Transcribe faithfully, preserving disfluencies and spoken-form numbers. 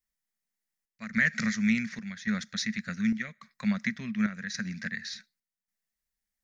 Permet resumir informació específica d'un lloc com a títol d'una adreça d'interès.